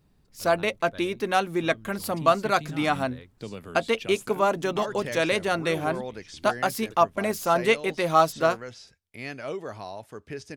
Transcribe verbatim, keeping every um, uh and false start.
ਸਾਡੇ ਅਤੀਤ ਨਾਲ ਵਿਲੱਖਣ ਸੰਬੰਧ ਰੱਖਦੀਆਂ ਹਨ, ਅਤੇ ਇੱਕ ਵਾਰ ਜਦੋਂ ਉਹ ਚਲੇ ਜਾਂਦੇ ਹਨ ਤਾਂ ਅਸੀਂ ਆਪਣੇ ਸਾਂਝੇ ਇਤਿਹਾਸ ਦਾ